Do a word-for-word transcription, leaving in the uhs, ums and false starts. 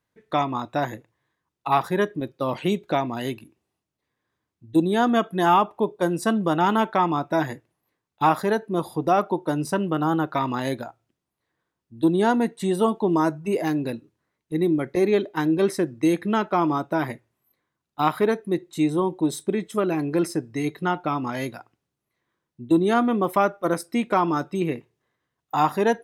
کام آتا ہے، آخرت میں توحید کام آئے گی۔ دنیا میں اپنے آپ کو کنسن بنانا کام آتا ہے، آخرت میں خدا کو کنسن بنانا کام آئے گا۔ دنیا میں چیزوں کو مادی اینگل یعنی مٹیریل اینگل سے دیکھنا کام آتا ہے، آخرت میں چیزوں کو اسپریچول اینگل سے دیکھنا کام آئے گا۔ دنیا میں مفاد پرستی کام آتی ہے، آخرت